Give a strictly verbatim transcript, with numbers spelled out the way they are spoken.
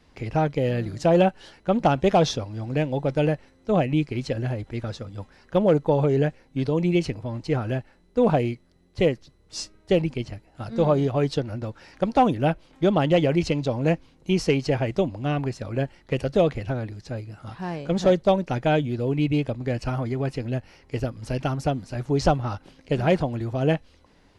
其他嘅療劑啦。咁但係比較常用咧，我覺得咧都係呢幾隻咧係比較常用。咁我哋過去咧遇到呢啲情況之下咧，都係即係即係呢幾隻啊都可以可以進行到。咁當然啦，如果萬一有啲症狀咧，呢四隻係都唔啱嘅時候咧，其實都有其他嘅療劑嘅嚇。係。咁所以當大家遇到呢啲咁嘅產後抑鬱症咧，其實唔使擔心，唔使灰心嚇。其實喺同療法咧。